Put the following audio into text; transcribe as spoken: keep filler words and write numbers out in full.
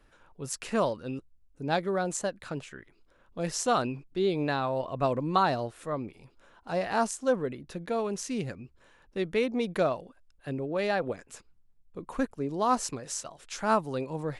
was killed in the Narragansett country. My son being now about a mile from me, I asked liberty to go and see him. They bade me go, and away I went, but quickly lost myself, traveling over